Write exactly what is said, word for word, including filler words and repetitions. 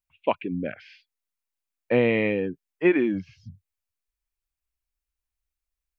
fucking mess. And it is